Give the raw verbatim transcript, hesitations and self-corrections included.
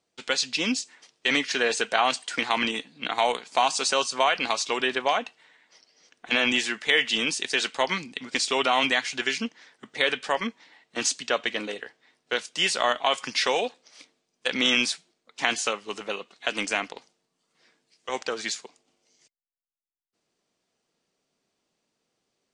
suppressor genes, they make sure there's a balance between how many, you know, how fast the cells divide and how slow they divide. And then these repair genes, if there's a problem, we can slow down the actual division, repair the problem, and speed up again later. But if these are out of control, that means cancer will develop, as an example. I hope that was useful.